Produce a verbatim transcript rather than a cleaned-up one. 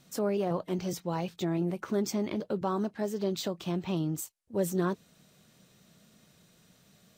Osorio and his wife during the Clinton and Obama presidential campaigns, was not